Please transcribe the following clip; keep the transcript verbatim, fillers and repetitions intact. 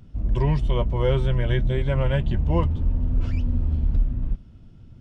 društvo da povezujem ili da idem na neki put.